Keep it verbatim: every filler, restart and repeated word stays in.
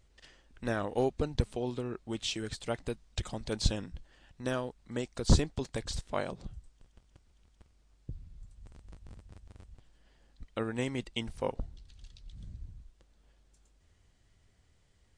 Now open the folder which you extracted the contents in. Now make a simple text file. Rename it info.